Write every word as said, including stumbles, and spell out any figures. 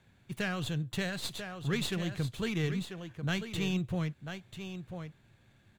thousand tests recently completed, nineteen point